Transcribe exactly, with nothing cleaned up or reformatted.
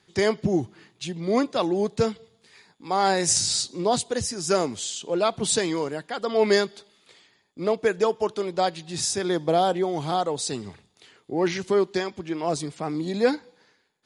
tempo de muita luta, mas nós precisamos olhar para o Senhor e a cada momento não perder a oportunidade de celebrar e honrar ao Senhor. Hoje foi o tempo de nós em família